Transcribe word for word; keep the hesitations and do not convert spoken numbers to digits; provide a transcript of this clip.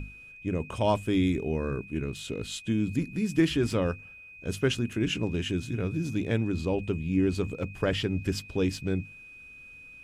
you know, coffee or, you know, stews. These dishes are, especially traditional dishes, you know, this is the end result of years of oppression, displacement.